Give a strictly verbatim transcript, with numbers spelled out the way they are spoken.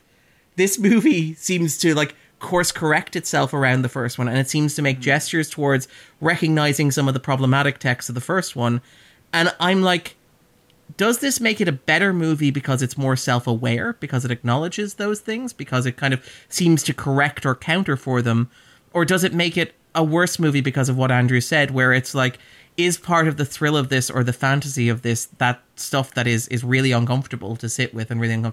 This movie seems to, like, course correct itself around the first one, and it seems to make mm. gestures towards recognizing some of the problematic texts of the first one. And I'm like, does this make it a better movie because it's more self-aware, because it acknowledges those things, because it kind of seems to correct or counter for them? Or does it make it a worse movie because of what Andrew said, where it's like, is part of the thrill of this or the fantasy of this that stuff that is is really uncomfortable to sit with and really uncomfortable